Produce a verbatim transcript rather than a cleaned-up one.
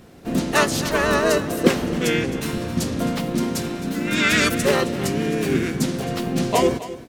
Strengthen me, lifted me. Oh.